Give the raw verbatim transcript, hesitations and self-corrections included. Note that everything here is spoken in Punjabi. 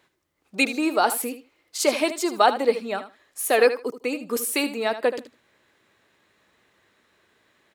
ਦਿੱਲੀ ਵਾਸੀ ਸ਼ਹਿਰ 'ਚ ਵੱਧ ਰਹੀਆਂ ਸੜਕ ਉੱਤੇ ਗੁੱਸੇ ਦੀਆਂ ਘਟ